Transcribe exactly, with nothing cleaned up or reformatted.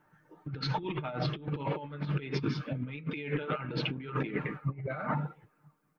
The school has two performance spaces, a main theatre and a studio theatre.